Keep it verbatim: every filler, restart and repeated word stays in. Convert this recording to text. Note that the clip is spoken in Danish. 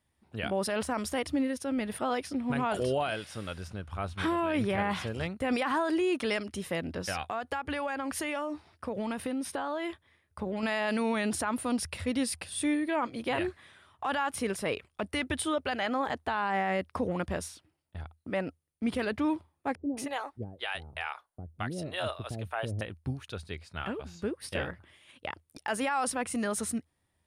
Ja. Vores allesammen statsminister, Mette Frederiksen, hun Man holdt... Man gruer altid, når det er sådan et pressemøde, oh, der ja. Til, ikke? Dem, jeg havde lige glemt, de fandtes. Ja. Og der blev annonceret, corona findes stadig. Corona er nu en samfundskritisk sygdom igen. Ja. Og der er tiltag. Og det betyder blandt andet, at der er et coronapas. Ja. Men Michael, er du vaccineret? Jeg er vaccineret og skal faktisk tage et boosterstik snart. Oh, booster? Ja. ja. Altså, jeg er også vaccineret, så sådan